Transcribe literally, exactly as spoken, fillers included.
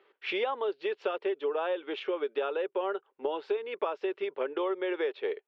શિયા મસ્જિદ સાથે જોડાયેલ વિશ્વવિદ્યાલય પણ મોહસેની પાસેથી ભંડોળ મેળવે છે.